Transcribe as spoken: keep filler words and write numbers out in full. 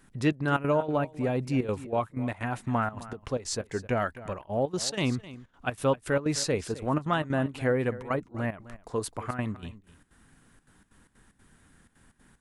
did not at all like the idea of walking the half mile to the place after dark, but all the same, I felt fairly safe as one of my men carried a bright lamp close behind me.